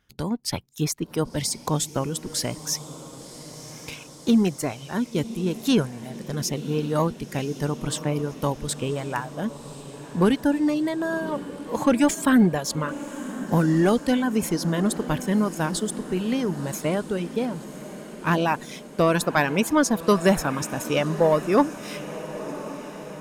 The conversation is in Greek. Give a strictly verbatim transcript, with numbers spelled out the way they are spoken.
Αυτό τσακίστηκε ο περσικός στόλος του Ξέρξη. Η Μιτζέλα, γιατί εκεί ονειρεύεται να σερβίρει ό,τι καλύτερο προσφέρει ο τόπος και η Ελλάδα, μπορεί τώρα να είναι ένα χωριό φάντασμα, ολότελα βυθισμένο στο παρθένο δάσος του Πηλίου με θέα του Αιγαίου. Αλλά τώρα στο παραμύθι μας αυτό δεν θα μας σταθεί εμπόδιο.